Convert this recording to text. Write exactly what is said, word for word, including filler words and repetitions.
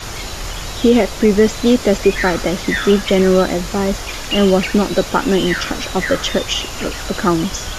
He had previously testified that he gave general advice and was not the partner in charge of the church accounts.